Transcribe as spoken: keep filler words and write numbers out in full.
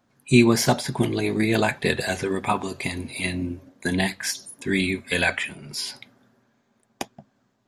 He was subsequently re-elected as a Republican in the next three elections.